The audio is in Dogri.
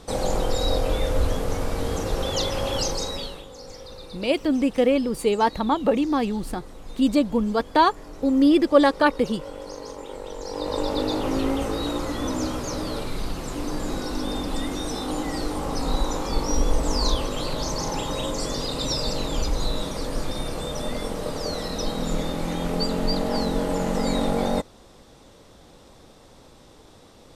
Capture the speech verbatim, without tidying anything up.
में तुं'दी घरेलू सेवा थमां बड़ी मायूस आं की जे गुणवत्ता उम्मीद कोला घट्ट ही।